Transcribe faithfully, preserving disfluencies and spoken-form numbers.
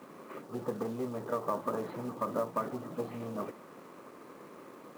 with the Delhi Metro Corporation for the participation in the